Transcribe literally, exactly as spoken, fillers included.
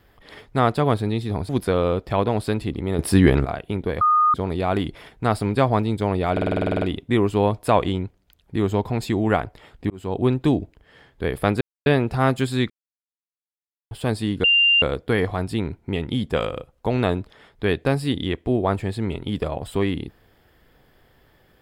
那交感神经系统负责调动身体里面的资源来应对中的压力。那什么叫环境中的压力？例如说噪音，例如说空气污染，例如说温度，对，反正它就是算是一个呃对环境免疫的功能，对，但是也不完全是免疫的哦，所以